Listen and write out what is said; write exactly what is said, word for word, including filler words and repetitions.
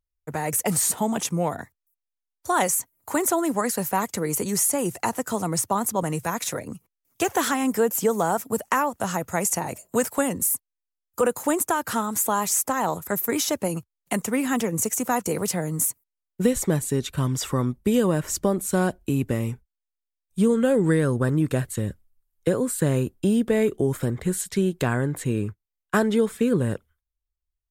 bags, and so much more. Plus, Quince only works with factories that use safe, ethical, and responsible manufacturing. Get the high-end goods you'll love without the high price tag with Quince. Go to quince.com slash style for free shipping and three sixty-five day returns. This message comes from B O F sponsor eBay. You'll know real when you get it. It'll say eBay Authenticity Guarantee. And you'll feel it.